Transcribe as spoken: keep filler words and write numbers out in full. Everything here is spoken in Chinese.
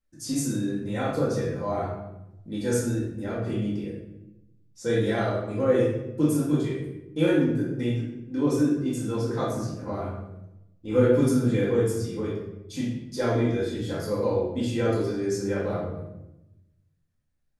其实你要赚钱的话，你就是你要拼一点，所以你要你会不知不觉，因为你的你的如果是一直都是靠自己的话，你会不知不觉会自己会去焦虑的去想说，哦，我必须要做这件事，要不然